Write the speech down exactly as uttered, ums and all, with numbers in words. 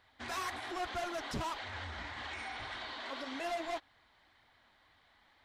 Backflip over the top of the middle rope.